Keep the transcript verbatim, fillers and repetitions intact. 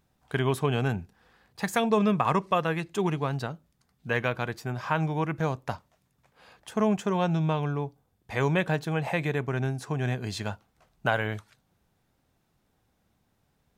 그리고 소녀는 책상도 없는 마룻바닥에 쪼그리고 앉아 내가 가르치는 한국어를 배웠다. 초롱초롱한 눈망울로 배움의 갈증을 해결해보려는 소년의 의지가 나를